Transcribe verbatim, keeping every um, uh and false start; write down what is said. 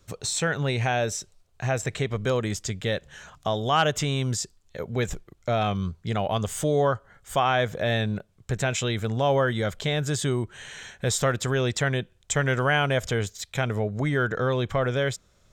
certainly has has the capabilities to get a lot of teams with, um, you know, on the four, five, and potentially even lower. You have Kansas, who has started to really turn it turn it around after kind of a weird early part of theirs.